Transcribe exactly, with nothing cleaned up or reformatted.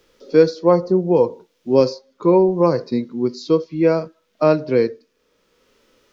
First writing work was co-writing with Sophia Aldred.